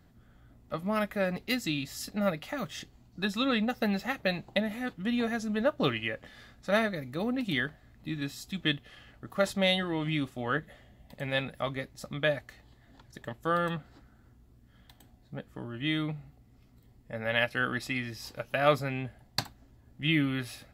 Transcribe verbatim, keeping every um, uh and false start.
of Monica and Izzy sitting on the couch. There's literally nothing that's happened, and the video hasn't been uploaded yet. So now I've got to go into here, do this stupid request manual review for it, and then I'll get something back to confirm, submit for review, and then after it receives a thousand views,